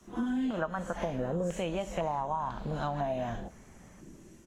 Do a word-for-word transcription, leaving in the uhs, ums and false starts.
ไม่แล้วมันจะแต่งแล้วมึงเซเยสไปแล้วอ่ะมึงเอาไงอ่ะ